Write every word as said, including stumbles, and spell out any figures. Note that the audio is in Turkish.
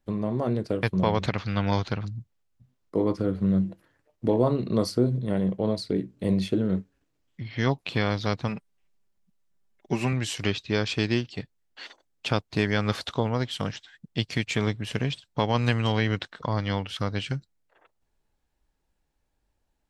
Bundan mı anne Evet, tarafından baba mı? tarafından, baba tarafından. Baba tarafından. Baban nasıl? Yani o nasıl? Endişeli mi? Yok ya, zaten uzun bir süreçti ya, şey değil ki. Çat diye bir anda fıtık olmadı ki sonuçta. iki üç yıllık bir süreç. Babaannemin olayı bir tık ani oldu sadece.